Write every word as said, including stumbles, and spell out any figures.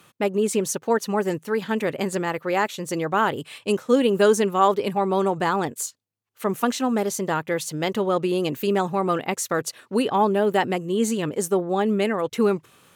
Magnesium supports more than three hundred enzymatic reactions in your body, including those involved in hormonal balance. From functional medicine doctors to mental well-being and female hormone experts, we all know that magnesium is the one mineral to improve